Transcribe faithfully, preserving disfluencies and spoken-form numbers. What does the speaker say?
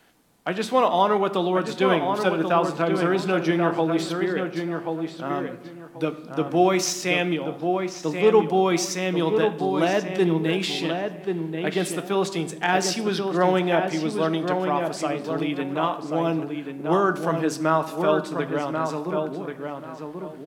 I just want to honor what the Lord's doing. We've said it a thousand times. There is no junior Holy Spirit. There is no junior Holy Spirit. Um, the the boy Samuel, the, the, boy Samuel, the little boy Samuel little that boy led Samuel the nation led the nation against the Philistines. As he was growing up, he was learning to prophesy and to lead, and not one word from his mouth fell to the ground as a little boy.